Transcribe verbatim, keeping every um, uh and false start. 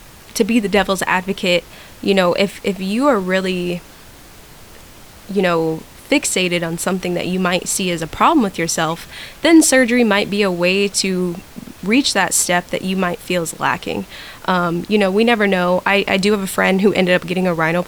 to be the devil's advocate, you know, if, if you are really, you know, fixated on something that you might see as a problem with yourself, then surgery might be a way to reach that step that you might feel is lacking. Um, you know, we never know. I, I do have a friend who ended up getting a rhinoplasty